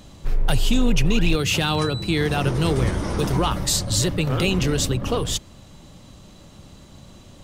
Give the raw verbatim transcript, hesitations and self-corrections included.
A huge meteor shower appeared out of nowhere, with rocks zipping dangerously close